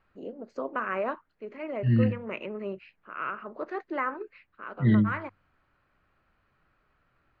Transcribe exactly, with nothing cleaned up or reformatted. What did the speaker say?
diễn một số bài á, thì thấy là cư Ừ. dân mạng thì họ không có thích lắm. Họ còn nói Ừ. là